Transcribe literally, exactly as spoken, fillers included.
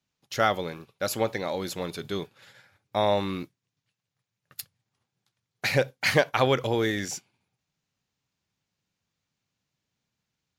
traveling. That's one thing I always wanted to do. Um, I would always